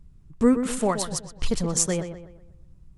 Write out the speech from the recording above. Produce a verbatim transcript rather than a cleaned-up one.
Brute force was pitilessly